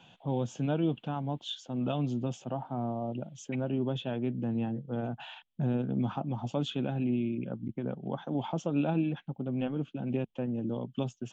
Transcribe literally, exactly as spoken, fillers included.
هو السيناريو بتاع ماتش سان داونز ده الصراحة، لا سيناريو بشع جدا يعني. آه، آه، ما ح- ما حصلش الأهلي قبل كده، وح- وحصل الأهلي اللي احنا كنا بنعمله في الأندية التانية اللي هو بلس